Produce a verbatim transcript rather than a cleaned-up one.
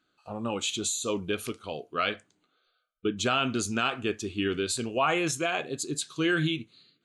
I don't know, it's just so difficult, right? But John does not get to hear this. And why is that? It's it's clear he